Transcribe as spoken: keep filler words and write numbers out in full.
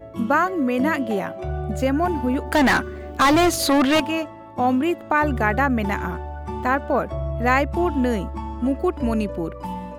ᱵᱟᱝ ᱢᱮᱱᱟᱜ ᱜᱮᱭᱟ ᱡᱮᱢᱚᱱ ᱦᱩᱭᱩᱜ ᱠᱟᱱᱟ ᱟᱞᱮ ᱥᱩᱨ ᱨᱮᱜᱮ ᱚᱢᱨᱤᱛᱯᱟᱞ ᱜᱟᱰᱟ ᱢᱮᱱᱟᱜᱼᱟ, ᱛᱟᱨᱯᱚᱨ ᱨᱟᱭᱯᱩᱨ ᱱᱟᱹᱭ, ᱢᱩᱠᱩᱴᱢᱚᱱᱤᱯᱩᱨ᱾